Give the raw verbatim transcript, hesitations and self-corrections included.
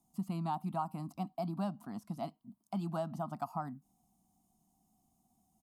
to say Matthew Dawkins and Eddie Webb first, because Ed- Eddie Webb sounds like a hard